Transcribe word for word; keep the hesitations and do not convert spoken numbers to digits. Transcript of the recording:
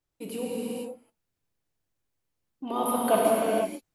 فيديو. ما فكرت.